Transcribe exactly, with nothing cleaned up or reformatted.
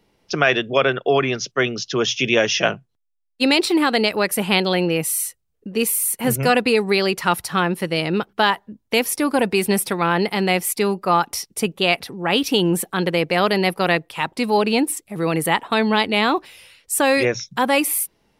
estimated what an audience brings to a studio show. You mentioned how the networks are handling this. This has mm-hmm. got to be a really tough time for them, but they've still got a business to run and they've still got to get ratings under their belt and they've got a captive audience. Everyone is at home right now. So yes. are they